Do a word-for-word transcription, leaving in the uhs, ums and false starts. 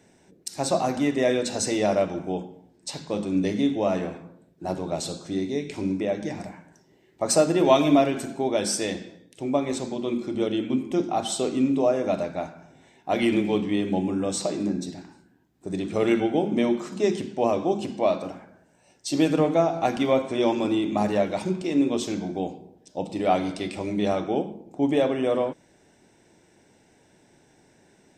가서 아기에 대하여 자세히 알아보고 찾거든 내게 구하여 나도 가서 그에게 경배하게 하라. 박사들이 왕의 말을 듣고 갈새 동방에서 보던 그 별이 문득 앞서 인도하여 가다가 아기 있는 곳 위에 머물러 서 있는지라. 그들이 별을 보고 매우 크게 기뻐하고 기뻐하더라. 집에 들어가 아기와 그의 어머니 마리아가 함께 있는 것을 보고 엎드려 아기께 경배하고 보배압을 열어